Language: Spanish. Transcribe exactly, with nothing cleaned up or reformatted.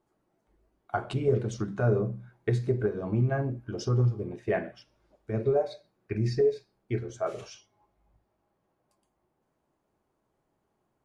Aquí el resultado es que predominan los oros venecianos, perlas, grises y rosados.